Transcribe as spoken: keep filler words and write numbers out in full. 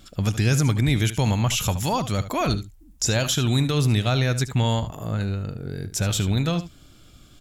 אבל תראה איזה מגניב, יש פה ממש שכבות והכל. צייר של ווינדוס נראה לי עד זה כמו צייר של ווינדוס.